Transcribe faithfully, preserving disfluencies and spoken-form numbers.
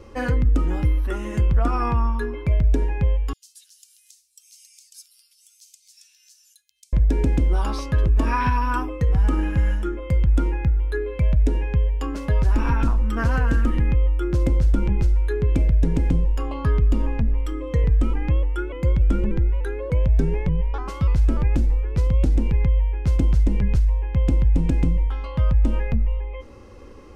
nothing wrong. Lost without mine, without mine.